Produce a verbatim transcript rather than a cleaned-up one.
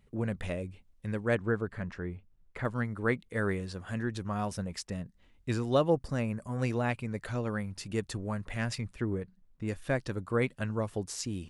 Winnipeg, in the Red River Country, covering great areas of hundreds of miles in extent, is a level plain only lacking the coloring to give to one passing through it the effect of a great unruffled sea.